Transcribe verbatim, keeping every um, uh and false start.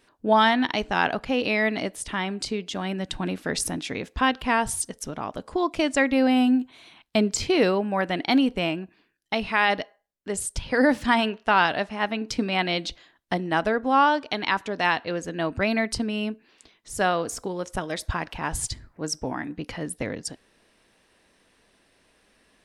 One, I thought, okay, Erin, it's time to join the twenty-first century of podcasts. It's what all the cool kids are doing. And two, more than anything, I had this terrifying thought of having to manage another blog. And after that, it was a no-brainer to me. So School of Sellers podcast was born because there is